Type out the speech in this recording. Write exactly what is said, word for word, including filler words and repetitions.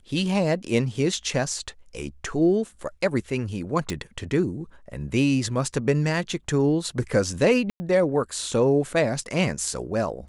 He had in his chest a tool for everything he wanted to do, and these must have been magic tools because they did their work so fast and so well.